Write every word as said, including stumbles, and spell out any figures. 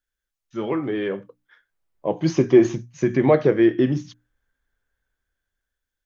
C'est drôle, mais en en plus, c'était c'est- c'était moi qui avais émis